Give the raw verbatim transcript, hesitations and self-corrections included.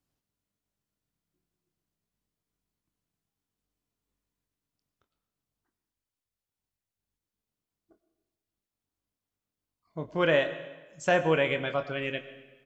Oppure, sai pure che mi hai fatto venire.